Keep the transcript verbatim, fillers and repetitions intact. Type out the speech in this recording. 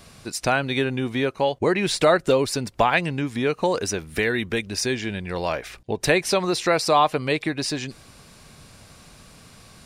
It's time to get a new vehicle. Where do you start, though, since buying a new vehicle is a very big decision in your life? Well, take some of the stress off and make your decision